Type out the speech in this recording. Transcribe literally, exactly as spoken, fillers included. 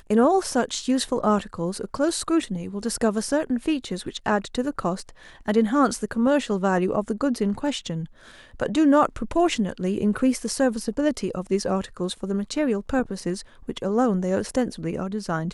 In all such useful articles, a close scrutiny will discover certain features which add to the cost and enhance the commercial value of the goods in question, but do not proportionately increase the serviceability of these articles for the material purposes which alone they ostensibly are designed